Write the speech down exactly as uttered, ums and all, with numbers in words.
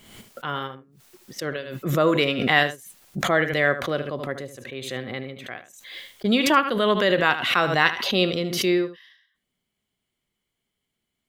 um, sort of voting as part of their political participation and interest. Can you talk a little bit about how that came into